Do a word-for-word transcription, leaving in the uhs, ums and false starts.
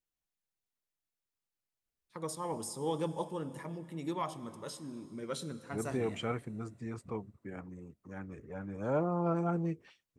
حاجه صعبه، بس هو جاب اطول امتحان ممكن يجيبه عشان ما تبقاش ال... ما يبقاش الامتحان يا ابني سهل أنا مش يعني. عارف الناس دي يا اسطى، يعني يعني يعني آه يعني